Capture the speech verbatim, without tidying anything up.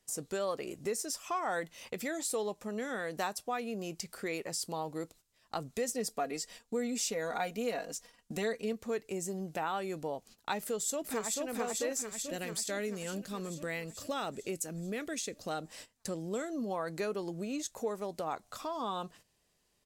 possibility. This is hard. If you're a solopreneur, that's why you need to create a small group of business buddies where you share ideas. Their input is invaluable. I feel so passionate about this that I'm starting the Uncommon Brand Club. It's a membership club. To learn more, go to louise corville dot com